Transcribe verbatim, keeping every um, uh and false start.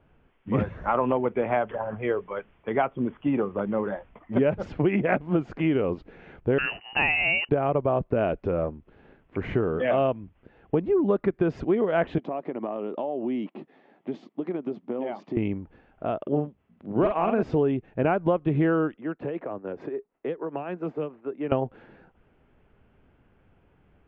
But I don't know what they have down here, but they got some mosquitoes. I know that. Yes, we have mosquitoes. There's no doubt about that, um, for sure. Yeah. Um, when you look at this, we were actually talking about it all week, just looking at this Bills yeah. team. Uh, well, re- honestly, and I'd love to hear your take on this. It, it reminds us of the, you know,